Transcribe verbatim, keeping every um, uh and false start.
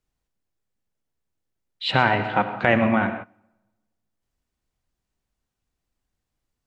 ใช่ครับใกล้มาก